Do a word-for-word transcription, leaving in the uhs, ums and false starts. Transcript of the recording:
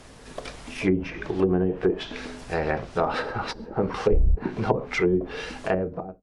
huge lumen outputs. Uh, that's simply not true. Uh, but